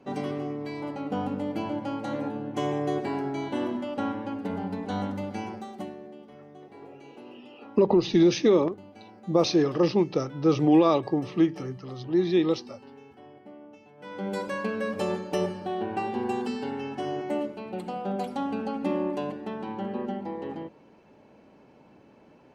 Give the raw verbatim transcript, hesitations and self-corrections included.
La Constitució va ser el resultat d'esmolar el conflicte entre l'Església i l'Estat.